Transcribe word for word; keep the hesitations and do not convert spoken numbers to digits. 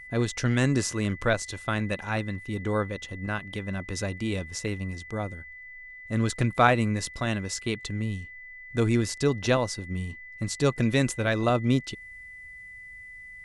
I was tremendously impressed to find that Ivan Fyodorovich had not given up his idea of saving his brother, and was confiding this plan of escape to me, though he was still jealous of me and still convinced that I loved Mitya.